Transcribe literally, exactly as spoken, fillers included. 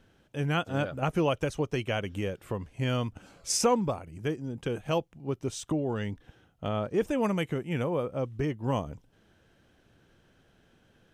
And I, yeah. I, I feel like that's what they got to get from him, somebody they, to help with the scoring uh, if they want to make a you know a, a big run.